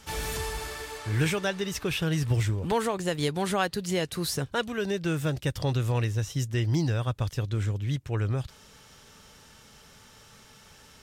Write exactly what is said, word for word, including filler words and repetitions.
Le journal d'Élise Cochin-Lys, bonjour. Bonjour Xavier, bonjour à toutes et à tous. Un boulonnais de vingt-quatre ans devant les assises des mineurs à partir d'aujourd'hui pour le meurtre